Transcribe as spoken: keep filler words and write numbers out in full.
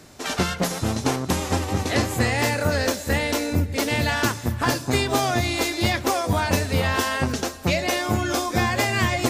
El cerro del Centinela, altivo y viejo guardián, tiene un lugar en